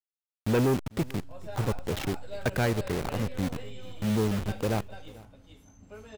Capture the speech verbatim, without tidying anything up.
ꯂꯂꯣꯟ-ꯏꯇꯤꯛꯀꯤ ꯊꯕꯛꯇꯁꯨ ꯑꯀꯥꯏꯕ ꯀꯌꯥ ꯑꯃ ꯄꯤꯔꯤ꯫ ꯅꯣꯡꯃꯒꯤ ꯇꯔꯥ